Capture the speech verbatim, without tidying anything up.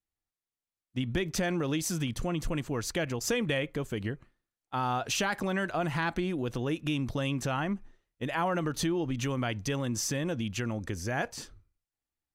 The Big Ten releases the twenty twenty-four schedule. Same day, go figure. Uh, Shaq Leonard unhappy with late game playing time. In hour number two, we'll be joined by Dylan Sin of the Journal Gazette.